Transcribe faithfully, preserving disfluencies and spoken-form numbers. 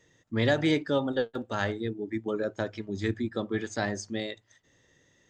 मेरा भी एक मतलब भाई है, वो भी बोल रहा था कि मुझे भी कंप्यूटर साइंस में